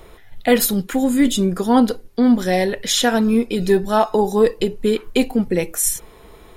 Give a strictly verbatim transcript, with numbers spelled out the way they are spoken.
Elles sont pourvues d'une grande ombrelle charnue et de bras oraux épais et complexes.